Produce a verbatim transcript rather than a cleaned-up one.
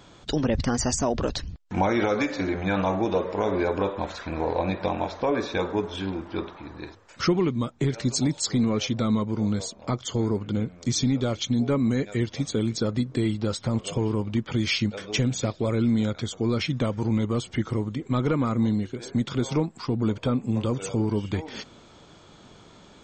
სტუმრებთან სასაუბროთ. Мои родители меня на год отправили обратно в Цхинвал. Они там остались, я год жил у тетки здесь. მშობლებმა ერთი წლით ცხინვალში დამაბრუნეს. აქ ცხოვრობდნენ. ისინი დარჩნენ და მე ერთი წელიწადი დეიდასთან ცხოვრობდი ფრისში. ჩემს საყვარელ მეათე სკოლაში დაბრუნებას ვფიქრობდი, მაგრამ არ მიმიღეს. მითხრეს, რომ მშობლებთან უნდა ვცხოვრობდე.